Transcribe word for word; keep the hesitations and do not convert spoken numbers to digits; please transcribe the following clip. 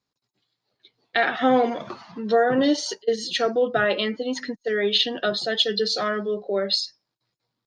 At home, Vorenus is troubled by Antony's consideration of such a dishonourable course.